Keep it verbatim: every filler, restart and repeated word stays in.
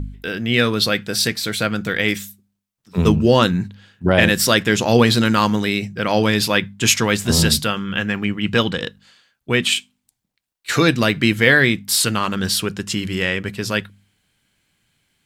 uh, Neo was like the sixth or seventh or eighth, mm. the one. Right. And it's like there's always an anomaly that always like destroys the mm. system, and then we rebuild it, which could like be very synonymous with the T V A, because like